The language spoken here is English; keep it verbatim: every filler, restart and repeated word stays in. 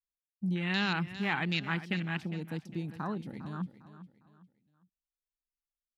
Yeah, yeah, I mean, I can't imagine what it's like to be in college right now.